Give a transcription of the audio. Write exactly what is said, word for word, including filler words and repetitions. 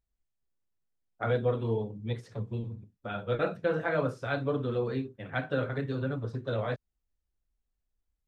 حاجات برضو مكسيكان فود، فجربت كذا حاجه، بس ساعات برضو لو ايه يعني، حتى لو الحاجات دي قدامك، بس انت لو عايز